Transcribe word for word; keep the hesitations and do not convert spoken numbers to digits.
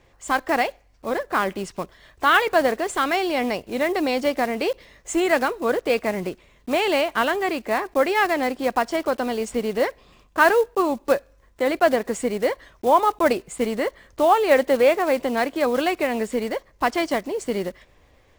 சர்க்கரை ஒரு கால் டீஸ்பூன். தாளிப்பதற்கு சமையல் எண்ணெய் இரண்டு மேஜை கரண்டி, சீரகம் ஒரு தேக்கரண்டி. மேலே அலங்கரிக்க பொடியாக நறுக்கிய பச்சை கொத்தமல்லி சிறிது, கருப்பு உப்பு தெளிப்பதற்கு சிறிது, ஓமப்பொடி சிறிது, தோல் எடுத்து வேக வைத்து நறுக்கிய உருளைக்கிழங்கு சிறிது, பச்சை சட்னி சிறிது.